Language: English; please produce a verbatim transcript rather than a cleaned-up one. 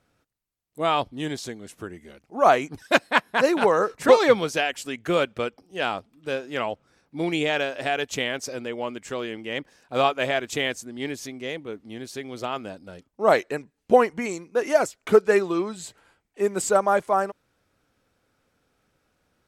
Well, Munising was pretty good. Right. They were. Trillium was actually good, but, yeah, the you know, Mooney had a had a chance, and they won the Trillium game. I thought they had a chance in the Munising game, but Munising was on that night. Right, and point being that, yes, could they lose in the semifinal?